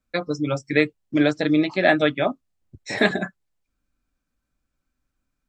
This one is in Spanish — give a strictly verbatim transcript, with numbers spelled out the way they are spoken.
pues me los quedé, me los terminé quedando yo.